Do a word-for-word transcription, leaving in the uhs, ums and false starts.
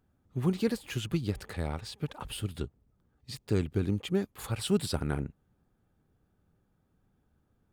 وُنکیٚنس چھس بہٕ یتھ خیالس پیٹھ افسردہ ز طٲلب علم چھ مےٚ فرسودٕ زانان۔